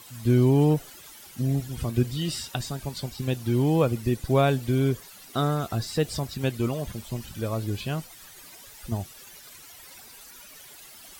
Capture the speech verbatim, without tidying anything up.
de haut, ou enfin de dix à cinquante centimètres de haut, avec des poils de un à sept centimètres de long en fonction de toutes les races de chiens. Non.